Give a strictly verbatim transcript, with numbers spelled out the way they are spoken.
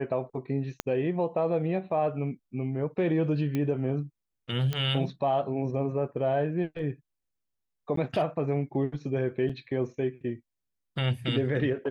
aproveitar um pouquinho disso daí e voltar na minha fase, no, no meu período de vida mesmo, uns, Uhum. pa- uns anos atrás, e começar a fazer um curso de repente que eu sei que, que Uhum. deveria